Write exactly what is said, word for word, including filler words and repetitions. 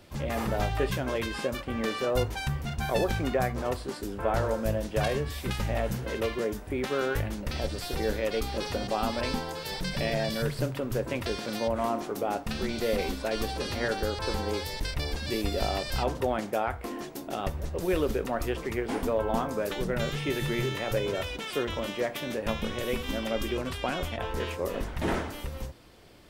And uh, this young lady is seventeen years old. Our working diagnosis is viral meningitis. She's had a low-grade fever and has a severe headache, has been vomiting. And her symptoms, I think, have been going on for about three days. I just inherited her from the, the uh, outgoing doc. Uh, we have a little bit more history here as we go along, but we're gonna, she's agreed to have a uh, surgical injection to help her headache, and then we're going to be doing a spinal tap here shortly.